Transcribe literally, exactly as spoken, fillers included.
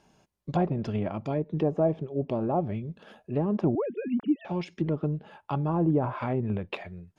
Bei den Dreharbeiten der Seifenoper "Loving" lernte Wetherly die Schauspielerin Amalia Heinle kennen.